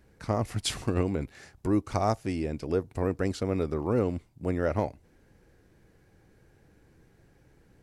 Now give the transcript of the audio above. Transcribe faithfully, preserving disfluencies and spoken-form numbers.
conference room and brew coffee and deliver, bring someone to the room when you're at home.